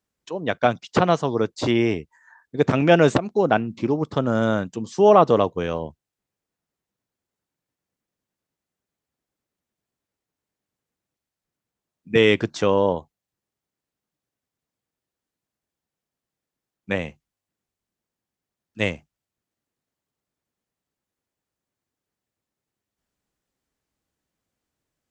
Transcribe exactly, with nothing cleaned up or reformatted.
좀 약간 귀찮아서 그렇지. 그 당면을 삶고 난 뒤로부터는 좀 수월하더라고요. 네, 그쵸. 네, 네,